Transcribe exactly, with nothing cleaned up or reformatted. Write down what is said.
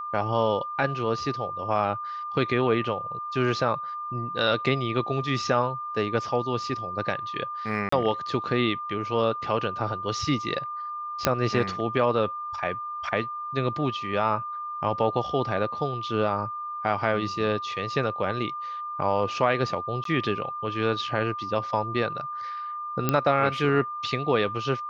然后安卓系统的话，会给我一种就是像嗯呃给你一个工具箱的一个操作系统的感觉。嗯那我就可以比如说调整它很多细节，像那些嗯图标的排排那个布局啊，然后包括后台的控制啊，还有还有一嗯些权限的管理，然后刷一个小工具这种，我觉得还是比较方便的。嗯那当然，就确实。是苹果也不是